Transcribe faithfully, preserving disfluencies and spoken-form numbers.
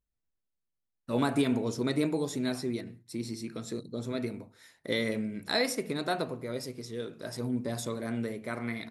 Toma tiempo, consume tiempo cocinarse bien. Sí, sí, sí, consu- consume tiempo. Eh, a veces que no tanto, porque a veces que si yo, haces un pedazo grande de carne